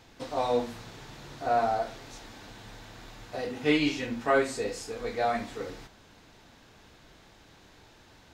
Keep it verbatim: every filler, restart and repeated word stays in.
of uh, adhesion process that we're going through.